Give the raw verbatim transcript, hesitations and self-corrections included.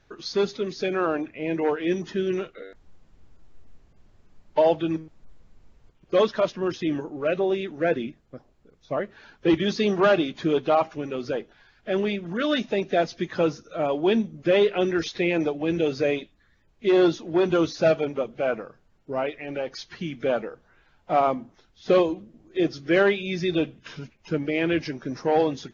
System Center and, and or Intune involved in, those customers seem readily ready, sorry, they do seem ready to adopt Windows eight. And we really think that's because uh, when they understand that Windows eight is Windows seven but better, right, and X P better. Um, so it's very easy to, to, to manage and control and secure.